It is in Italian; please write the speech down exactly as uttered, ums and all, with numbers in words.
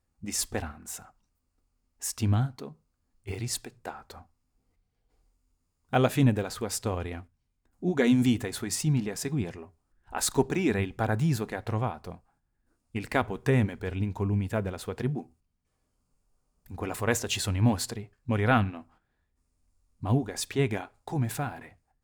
di speranza, stimato e rispettato. Alla fine della sua storia, Uga invita i suoi simili a seguirlo, a scoprire il paradiso che ha trovato. Il capo teme per l'incolumità della sua tribù. In quella foresta ci sono i mostri, moriranno. Ma Uga spiega come fare,